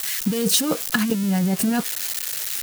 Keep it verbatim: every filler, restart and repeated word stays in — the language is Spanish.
De hecho, ay, mira, ya que me